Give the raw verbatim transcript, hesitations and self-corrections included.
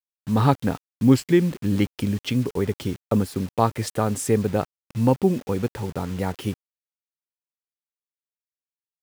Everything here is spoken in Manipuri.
ꯃꯍꯥꯛꯅ ꯃꯨꯁꯂꯤꯝ ꯂꯤꯒꯀꯤ ꯂꯨꯆꯤꯡꯕ ꯑꯣꯏꯔꯛꯈꯤ ꯑꯃꯁꯨꯡ ꯄꯥꯀꯤꯁꯇꯥꯟ ꯁꯦꯝꯕꯗ ꯃꯄꯨꯡ ꯑꯣꯏꯕ ꯊꯧꯗꯥꯡ ꯌꯥꯈꯤ꯫